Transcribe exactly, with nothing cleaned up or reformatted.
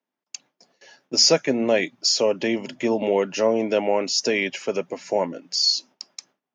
The second night saw David Gilmour join them on stage for the performance.